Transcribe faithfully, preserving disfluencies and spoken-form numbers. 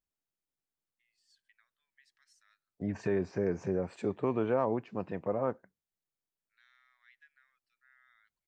E você você- você já assistiu tudo já? A última temporada?